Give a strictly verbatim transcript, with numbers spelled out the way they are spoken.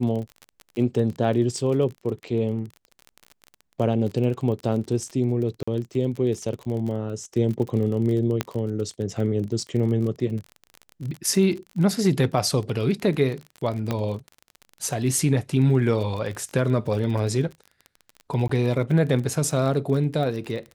como intentar ir solo porque para no tener como tanto estímulo todo el tiempo y estar como más tiempo con uno mismo y con los pensamientos que uno mismo tiene. Sí, no sé si te pasó, pero viste que cuando salís sin estímulo externo, podríamos decir, como que de repente te empezás a dar cuenta de que